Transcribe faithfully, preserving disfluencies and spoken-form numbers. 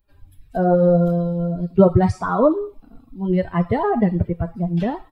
uh, dua belas tahun Munir ada dan berlipat ganda.